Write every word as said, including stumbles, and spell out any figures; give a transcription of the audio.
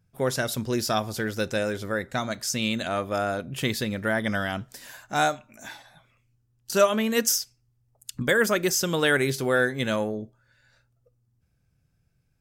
Of course, have some police officers that uh, there's a very comic scene of uh, chasing a dragon around. Uh, so, I mean, it's bears, I guess, similarities to where, you know,